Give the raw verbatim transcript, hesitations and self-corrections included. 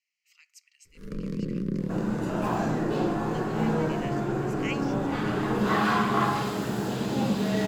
Fragt's mir das nicht in Ewigkeit. Das reicht.